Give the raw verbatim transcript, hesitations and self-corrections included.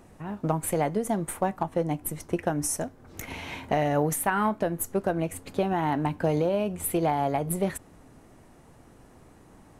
Donc, c'est la deuxième fois qu'on fait une activité comme ça. Euh, au centre, un petit peu comme l'expliquait ma, ma collègue, c'est la, la diversité.